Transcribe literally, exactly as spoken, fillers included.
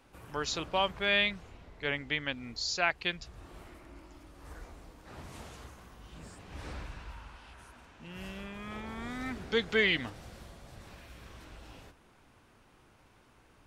We're still pumping. Getting beam in second. Mm, big beam.